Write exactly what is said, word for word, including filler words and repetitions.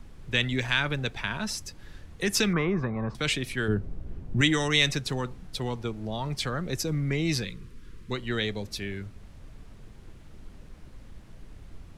than you have in the past, it's amazing. And especially if you're reoriented toward toward the long term, it's amazing what you're able to